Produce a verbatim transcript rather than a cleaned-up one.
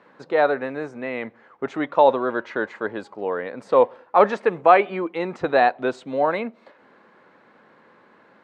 is gathered in His name, which we call the River Church for His glory. And so I would just invite you into that this morning.